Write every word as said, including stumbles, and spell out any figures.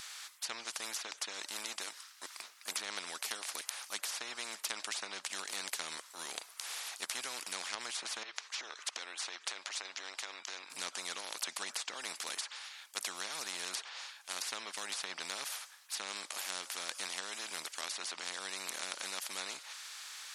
some of the things that uh, you need to examine more carefully, like saving ten percent of your income rule. If you don't know how much to save, sure, it's better to save ten percent of your income than nothing at all. It's a great starting place. But the reality is, uh, some have already saved enough. Some have uh, inherited, or in the process of inheriting uh, enough money.